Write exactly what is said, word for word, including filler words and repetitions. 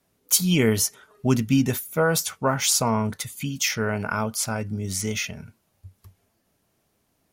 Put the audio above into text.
"Tears" would be the first Rush song to feature an outside musician.